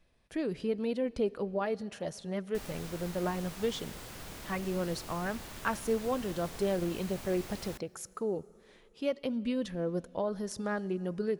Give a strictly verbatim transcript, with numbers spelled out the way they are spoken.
True, he had made her take a wide interest in everything within the line of vision, hanging on his arm as they wandered off daily in their very pathetic school. He had imbued her with all his manly nobility